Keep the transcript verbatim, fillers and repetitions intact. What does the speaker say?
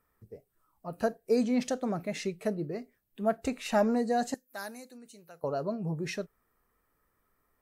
অর্থাৎ এই জিনিসটা তোমাকে শিক্ষা দিবে তোমার ঠিক সামনে যা আছে তা নিয়ে তুমি চিন্তা করো এবং ভবিষ্যৎ